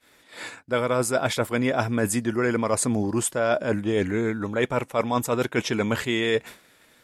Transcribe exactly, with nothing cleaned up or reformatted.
دغه راز اشرف غنی احمدزی د لوړې مراسم وروسته لومړی پرفارمانس صادر کړ چې لمخې